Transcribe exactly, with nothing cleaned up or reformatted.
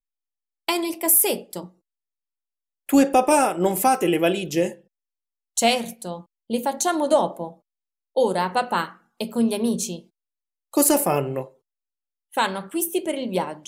È nel cassetto. Tu e papà non fate le valigie? Certo, le facciamo dopo. Ora papà è con gli amici. Cosa fanno? Fanno acquisti per il viaggio.